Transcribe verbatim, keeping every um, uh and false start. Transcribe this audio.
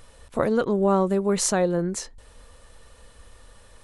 For a little while they were silent.